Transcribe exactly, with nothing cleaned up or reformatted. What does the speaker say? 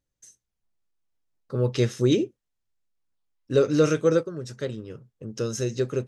Como que fui, lo, lo recuerdo con mucho cariño. Entonces yo creo